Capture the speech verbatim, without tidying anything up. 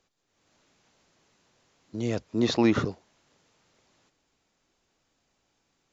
нет не слышал